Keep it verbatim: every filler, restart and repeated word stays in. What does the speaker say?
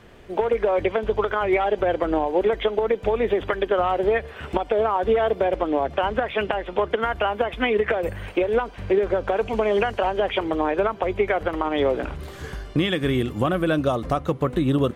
கோடி டிஃபென்ஸ் கொடுக்க அது யாரு பேர் பண்ணுவா? ஒரு லட்சம் கோடி போலீஸ் எக்ஸ்பெண்டிச்சர் ஆறுது, மற்றதெல்லாம் அது யாரு பேர் பண்ணுவா? டிரான்சாக்ஷன் டாக்ஸ் போட்டுனா டிரான்சாக்ஷனே இருக்காது, எல்லாம் இது கருப்பு பணியில் தான் டிரான்சாக்ஷன் பண்ணுவான். இதெல்லாம் பைத்தியக்காரத்தனமான யோஜனை. நீலகிரியில் வனவிலங்கால் தாக்கப்பட்டு இருவர்